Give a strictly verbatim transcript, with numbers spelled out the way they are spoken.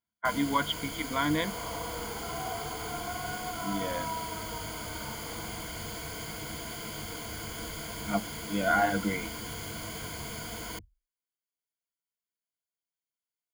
Have you watched Peaky Blinders? Yeah. Uh, yeah, I agree.